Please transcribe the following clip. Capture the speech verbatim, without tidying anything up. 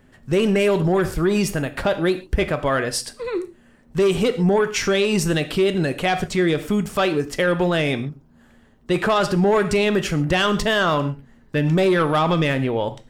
They nailed more threes than a cut-rate pickup artist. They hit more trays than a kid in a cafeteria food fight with terrible aim. They caused more damage from downtown than Mayor Rahm Emanuel.